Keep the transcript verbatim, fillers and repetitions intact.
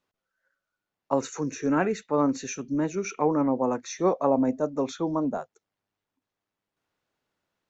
Els funcionaris poden ser sotmesos a una nova elecció a la meitat del seu mandat.